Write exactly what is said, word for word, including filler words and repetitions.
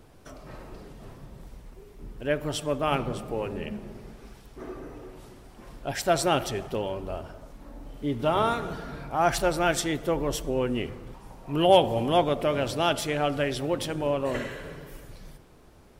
Rekao smo dan Gospodnji. A šta znači to onda? I dan, a šta znači to Gospodnji? Mnogo, mnogo toga znači, ali da izvučemo ono